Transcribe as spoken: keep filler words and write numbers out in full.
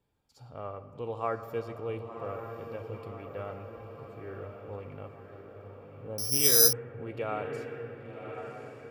It's uh, a little hard physically, but it definitely can be done if you're willing enough. And then here we got